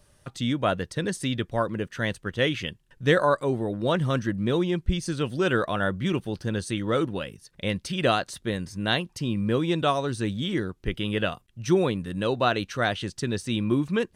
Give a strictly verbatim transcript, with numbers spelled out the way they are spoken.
Brought to you by the Tennessee Department of Transportation. There are over one hundred million pieces of litter on our beautiful Tennessee roadways, and T DOT spends nineteen million dollars a year picking it up. Join the Nobody Trashes Tennessee movement